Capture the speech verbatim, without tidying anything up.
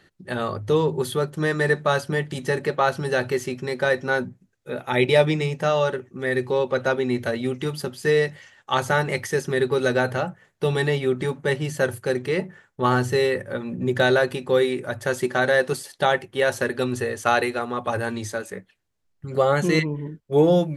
अ, तो उस वक्त में मेरे पास में टीचर के पास में जाके सीखने का इतना आइडिया भी नहीं था, और मेरे को पता भी नहीं था। यूट्यूब सबसे आसान एक्सेस मेरे को लगा था, तो मैंने यूट्यूब पे ही सर्फ करके वहां से अम, निकाला कि कोई अच्छा सिखा रहा है, तो स्टार्ट किया सरगम से, सारे गामा पाधा निसा से। वहां से हम्म हम्म वो